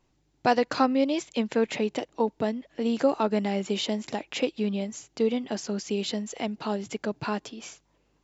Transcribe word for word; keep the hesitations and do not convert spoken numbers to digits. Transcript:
but the communists infiltrated open legal organisations like trade unions student associations and political parties